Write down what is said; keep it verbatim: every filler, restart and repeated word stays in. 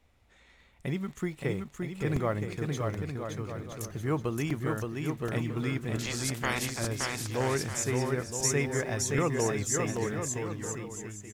And even pre-K, even pre-K kindergarten, kindergarten, kindergarten children. If you're a believer, you're a believer and you believe in Jesus Christ as Lord and Savior, Savior as your Lord and Savior.